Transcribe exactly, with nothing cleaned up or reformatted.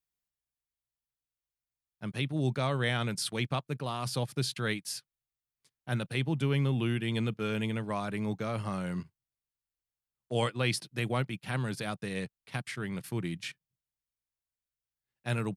And people will go around and sweep up the glass off the streets. And the people doing the looting and the burning and the rioting will go home. Or at least there won't be cameras out there capturing the footage. And it'll